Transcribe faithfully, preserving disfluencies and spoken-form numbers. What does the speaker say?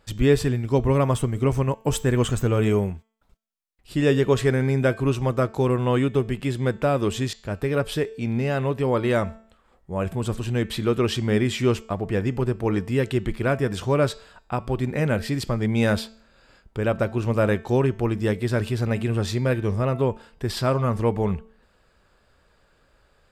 ες μπι ες ελληνικό πρόγραμμα, στο μικρόφωνο ο Στέργος Καστελωρίου. χίλια διακόσια ενενήντα κρούσματα κορονοϊού τοπικής μετάδοσης κατέγραψε η Νέα Νότια Ουαλία. Ο αριθμός αυτός είναι ο υψηλότερος ημερήσιος από οποιαδήποτε πολιτεία και επικράτεια της χώρας από την έναρξη της πανδημίας. Πέρα από τα κρούσματα ρεκόρ, οι πολιτιακές αρχές ανακοίνωσαν σήμερα και τον θάνατο τεσσάρων ανθρώπων.